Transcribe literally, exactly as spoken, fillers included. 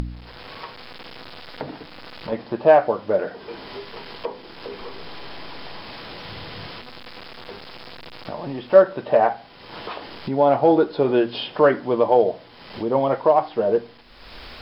Makes the tap work better. Now when you start the tap, you want to hold it so that it's straight with the hole. We don't want to cross thread it.